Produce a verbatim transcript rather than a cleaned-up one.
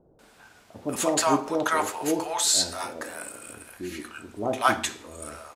footpath, woodcraft, of course, and uh, if you would like to uh,